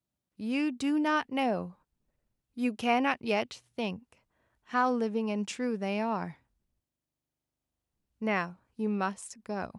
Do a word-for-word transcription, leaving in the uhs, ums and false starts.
You do not know, you cannot yet think how living and true they are. Now you must go.